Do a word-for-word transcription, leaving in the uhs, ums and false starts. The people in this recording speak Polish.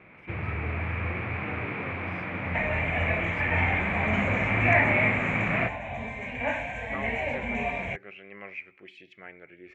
Tego, że nie możesz wypuścić minor release